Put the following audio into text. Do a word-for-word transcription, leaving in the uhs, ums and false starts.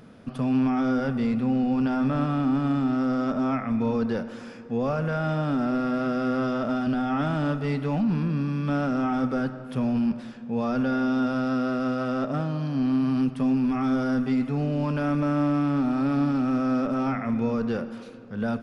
أنتم عابدون ما أعبد ولا أنا عابد ما عبدتم ولا أنتم عابدون ما أعبد.